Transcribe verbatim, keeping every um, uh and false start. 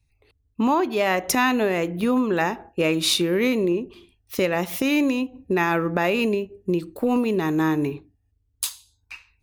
Moja ya tano ya jumla ya ishirini, thelathini na arobaini ni kumi na nane.